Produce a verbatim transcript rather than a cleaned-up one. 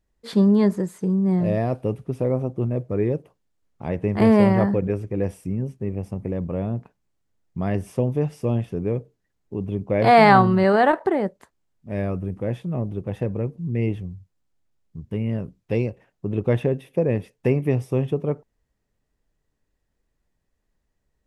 Tinhas assim, né? É, tanto que o Sega Saturno é preto. Aí tem versão É, japonesa que ele é cinza, tem versão que ele é branca. Mas são versões, entendeu? O Dreamcast é, o não. meu era preto. É, o Dreamcast não. O Dreamcast é branco mesmo. Não tem, tem, o Dreamcast é diferente. Tem versões de outra